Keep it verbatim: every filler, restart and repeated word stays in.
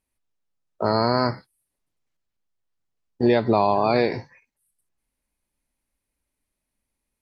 อ่าเรียบร้อย